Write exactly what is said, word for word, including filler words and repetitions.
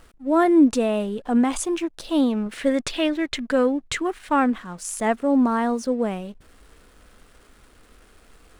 One day a messenger came for the tailor to go to a farmhouse several miles away.